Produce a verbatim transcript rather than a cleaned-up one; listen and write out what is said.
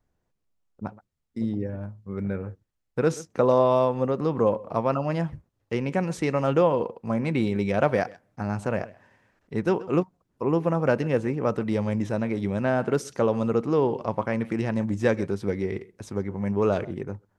Nah, iya, bener. Terus kalau menurut lu bro, apa namanya? Ini kan si Ronaldo mainnya di Liga Arab ya, Al Nassr ya. Itu lu lu pernah perhatiin gak sih waktu dia main di sana kayak gimana? Terus kalau menurut lu, apakah ini pilihan yang bijak gitu sebagai sebagai pemain bola kayak gitu?